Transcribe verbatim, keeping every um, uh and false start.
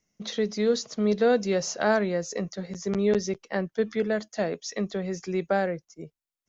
He introduced melodious arias into his music and popular types into his libretti.